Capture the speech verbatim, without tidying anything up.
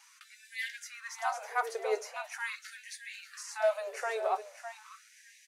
In reality, this doesn't have to be a tea tray, it could just be a serving tray, but